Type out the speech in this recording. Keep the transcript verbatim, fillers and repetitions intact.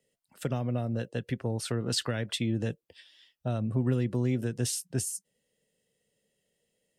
phenomenon that that people sort of ascribe to you, that um, who really believe that this this